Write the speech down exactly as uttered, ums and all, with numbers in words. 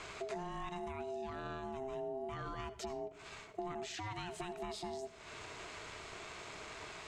I'm sure they think this is